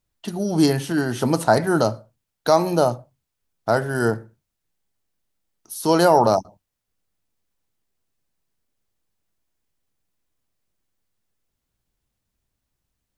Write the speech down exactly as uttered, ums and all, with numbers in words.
这个物品是什么材质的？钢的还是塑料的？